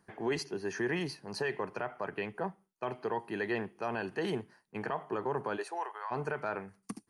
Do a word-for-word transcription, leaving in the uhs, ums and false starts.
Võistluse žüriis on seekord räppar Genka, Tartu Rocki legend Tanel Tein ning Rapla korvpalli suurkuju Andre Pärn.